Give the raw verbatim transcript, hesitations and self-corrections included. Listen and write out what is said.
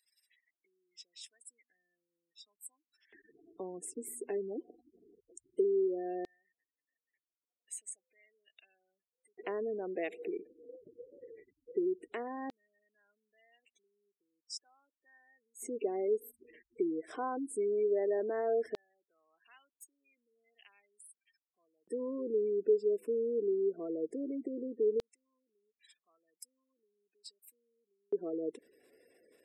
Et j'ai choisi une chanson en suisse allemand. Et euh, ça s'appelle euh, Dit Ahnen am Bergli. Dit Ahnen am Bergli, dit steht der weisse Geist. Die kann sie wollen melken, da haut sie mir Eis. Halleduli, bist du Fuli, Halleduli, duli, duli, duli. Halleduli, bist du Fuli, Halleduli.